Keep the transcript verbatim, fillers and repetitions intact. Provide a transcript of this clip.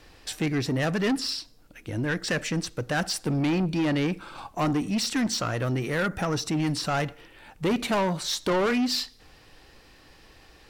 Figures and evidence. Again, there are exceptions, but that's the main D N A. On the eastern side, on the Arab-Palestinian side, they tell stories